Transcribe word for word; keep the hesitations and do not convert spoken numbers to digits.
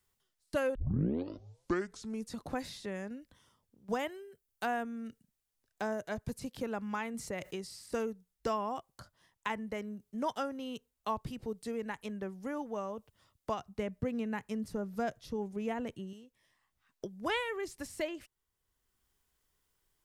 So begs me to question when um a, a particular mindset is so dark, and then not only are people doing that in the real world, but they're bringing that into a virtual reality. Where is the safe?